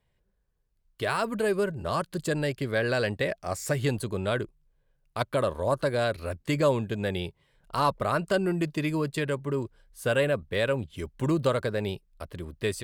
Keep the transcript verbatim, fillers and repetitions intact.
Cab driver north చెన్నైకి వెళ్ళాలంటే అసహ్యించుకున్నాడు. అక్కడ రోతగా, రద్దీగా ఉంటుందని, ఆ ప్రాంతం నుండి తిరిగి వచ్చేటప్పుడు సరైన బేరం ఎప్పుడూ దొరకదని అతడి ఉద్దేశ్యం.